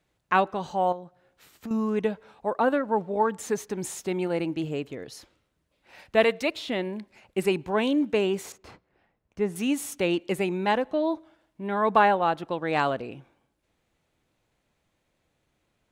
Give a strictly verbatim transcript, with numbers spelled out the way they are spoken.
alcohol, food, or other reward system stimulating behaviors. That addiction is a brain-based disease state is a medical, neurobiological reality.